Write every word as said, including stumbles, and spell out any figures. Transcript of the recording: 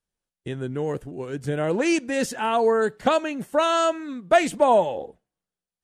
in the Northwoods. And our lead this hour coming from baseball.